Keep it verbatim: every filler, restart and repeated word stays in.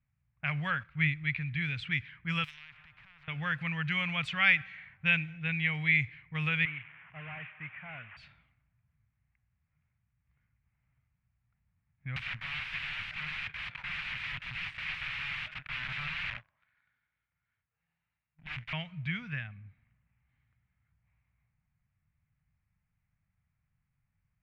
At work, we, we can do this. We we live a life because at work, when we're doing what's right, then then you know we we're living a life because. You know, don't do them.